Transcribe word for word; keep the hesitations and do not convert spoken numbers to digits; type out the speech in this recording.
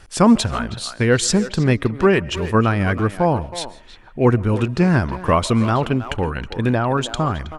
Sometimes they are sent to make a bridge over Niagara Falls, or to build a dam across a mountain torrent in an hour's time.